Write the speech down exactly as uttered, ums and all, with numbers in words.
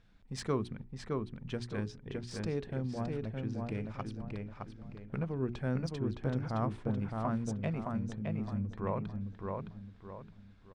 He scolds me. He scolds me. Just as a stay-at-home wife lectures a gay husband, who never returns to his better half when he finds anything, anything abroad.